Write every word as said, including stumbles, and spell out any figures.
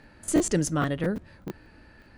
Systems Monitor